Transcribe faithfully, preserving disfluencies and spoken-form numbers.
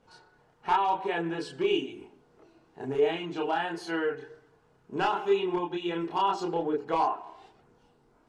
How can this be? And the angel answered, Nothing will be impossible with God.